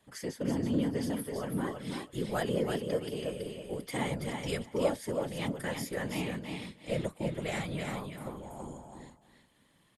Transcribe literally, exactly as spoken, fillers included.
acceso a los niños de esa forma. Igual he visto que muchas en mi tiempo se ponían canciones en los cumpleaños como